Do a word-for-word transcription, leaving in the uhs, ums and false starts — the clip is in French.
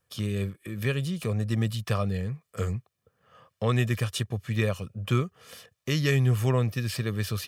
qui est véridique. On est des Méditerranéens, un. On est des quartiers populaires, deux. Et il y a une volonté de s'élever socialement.